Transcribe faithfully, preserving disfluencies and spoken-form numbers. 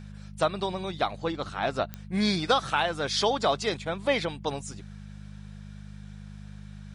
咱们都能够养活一个孩子，你的孩子手脚健全，为什么不能自己？